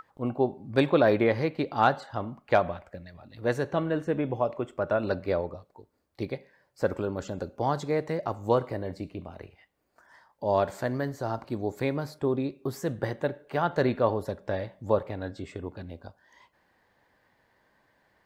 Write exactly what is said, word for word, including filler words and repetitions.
उनको बिल्कुल आइडिया है कि आज हम क्या बात करने वाले हैं। वैसे थंबनेल से भी बहुत कुछ पता लग गया होगा आपको, ठीक है। सर्कुलर मोशन तक पहुंच गए थे, अब वर्क एनर्जी की बारी है। और फेनमैन साहब की वो फेमस स्टोरी, उससे बेहतर क्या तरीका हो सकता है वर्क एनर्जी शुरू करने का।